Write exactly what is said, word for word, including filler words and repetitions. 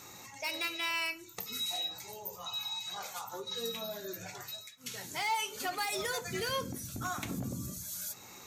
땡땡땡. Hey, coba look, look. Oh.